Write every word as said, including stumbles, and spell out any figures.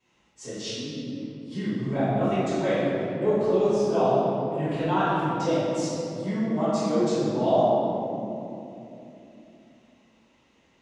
said she. "You who have nothing to wear, no clothes at all, and who cannot even dance, you want to go to the ball?"